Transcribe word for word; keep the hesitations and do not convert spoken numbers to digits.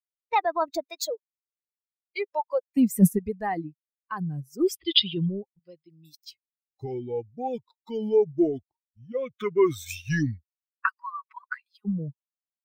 Тебе, вовче, втечу. І покотився собі далі, а назустріч йому ведмідь. Колобок, колобок, я тебе з'їм. А колобок йому.